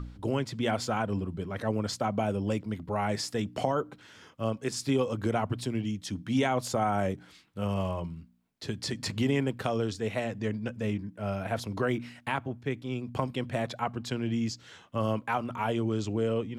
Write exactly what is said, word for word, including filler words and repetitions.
going to be outside a little bit, like I want to stop by the Lake McBride State Park, um, it's still a good opportunity to be outside, um, to, to to get in the colors. They had their they uh, have some great apple picking, pumpkin patch opportunities um, out in Iowa as well. You know,